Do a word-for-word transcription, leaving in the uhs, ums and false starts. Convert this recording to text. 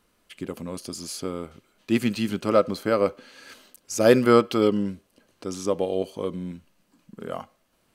ich gehe davon aus, dass es äh, definitiv eine tolle Atmosphäre sein wird. Ähm, dass es aber auch ähm, ja,